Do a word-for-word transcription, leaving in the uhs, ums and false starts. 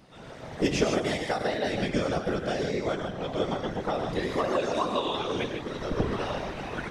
Y yo venía en carrera y me quedó la pelota ahí, y bueno, lo tuvimos que empujar.